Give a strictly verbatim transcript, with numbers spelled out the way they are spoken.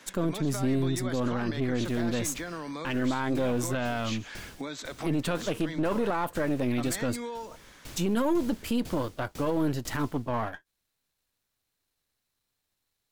going to museums and going around here and doing this, and your man goes, um, and he took like he, nobody laughed or anything, and he just goes, "Do you know the people that go into Temple Bar